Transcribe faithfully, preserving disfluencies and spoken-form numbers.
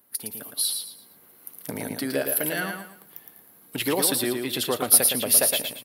sixteenth notes. Let me undo that for now. What you could also do is just work on section by section.